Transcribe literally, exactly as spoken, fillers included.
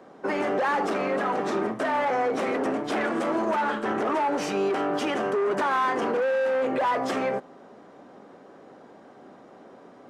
Verdade não te impede de voar longe de toda negatividade.